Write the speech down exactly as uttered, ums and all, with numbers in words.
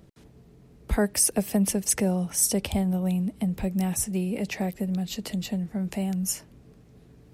Park's offensive skill, stick handling, and pugnacity attracted much attention from fans.